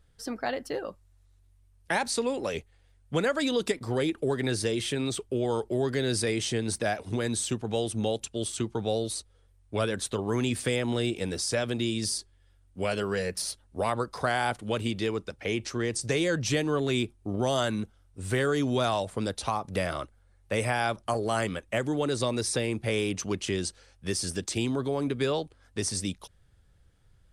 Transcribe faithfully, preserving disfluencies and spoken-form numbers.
some credit too. Absolutely. Whenever you look at great organizations or organizations that win Super Bowls, multiple Super Bowls, whether it's the Rooney family in the seventies, whether it's Robert Kraft, what he did with the Patriots, they are generally run very well from the top down. They have alignment. Everyone is on the same page, which is this is the team we're going to build. This is the